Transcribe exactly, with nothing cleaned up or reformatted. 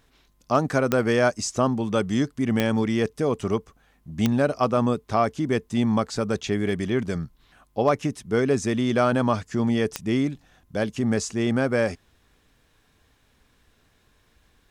Ankara'da veya İstanbul'da büyük bir memuriyette oturup, binler adamı takip ettiğim maksada çevirebilirdim. O vakit böyle zelilane mahkumiyet değil, belki mesleğime ve